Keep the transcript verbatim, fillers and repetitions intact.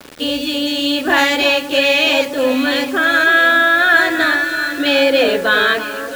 जी भर के तुम खाना मेरे बाकी